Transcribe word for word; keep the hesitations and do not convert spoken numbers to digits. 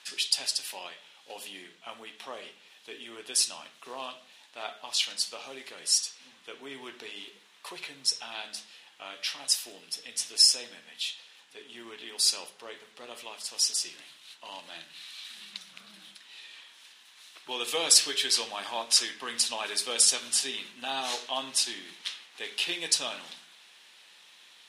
which testify of you. And we pray that you would this night grant that utterance of the Holy Ghost, that we would be quickened and uh, transformed into the same image, that you would yourself break the bread of life to us this evening. Amen. Well, the verse which is on my heart to bring tonight is verse seventeen. Now unto the King eternal,